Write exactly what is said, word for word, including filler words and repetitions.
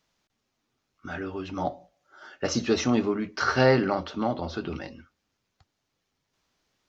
Malheureusement, la situation évolue très lentement dans ce domaine.